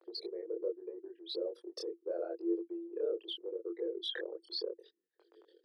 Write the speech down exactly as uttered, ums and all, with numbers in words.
His commandment, love your neighbor yourself, we take that idea to be uh, just whatever goes, kind of like you said.